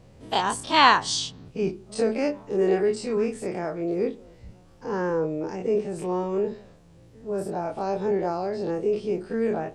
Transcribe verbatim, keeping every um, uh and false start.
Fast cash. He took it, and then every two weeks it got renewed. Um, I think his loan was about five hundred dollars, and I think he accrued about